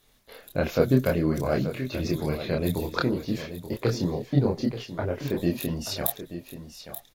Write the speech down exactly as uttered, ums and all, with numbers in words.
L'alphabet paléo-hébraïque utilisé pour écrire l'hébreu primitif est quasiment identique à l'alphabet phénicien.